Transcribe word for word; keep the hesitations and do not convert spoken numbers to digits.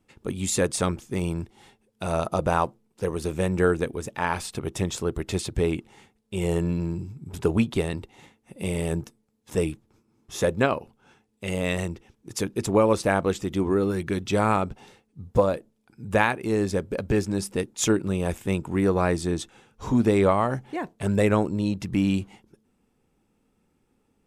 but you said something uh, about there was a vendor that was asked to potentially participate in the weekend, and they said no. And it's a, it's well established. They do a really good job, but that is a, a business that certainly I think realizes who they are, yeah. and they don't need to be